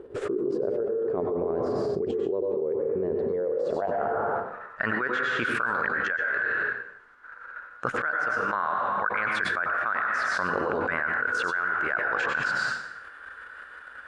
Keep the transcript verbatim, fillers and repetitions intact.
fruitless effort, compromise, which to Lovejoy meant merely surrender, and which he firmly rejected. The threats of the mob were answered by defiance from the little band that surrounded the abolitionists.